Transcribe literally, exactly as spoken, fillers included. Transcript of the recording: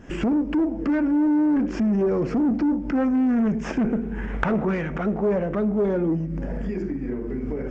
Sunt tuperiți, eu, sunt tuperiți. Pancuera, pancuera, pancuera lui. Chi è scriveva?